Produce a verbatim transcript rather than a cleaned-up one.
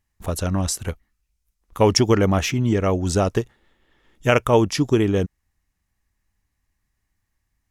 în fața noastră. Cauciucurile mașinii erau uzate, iar cauciucurile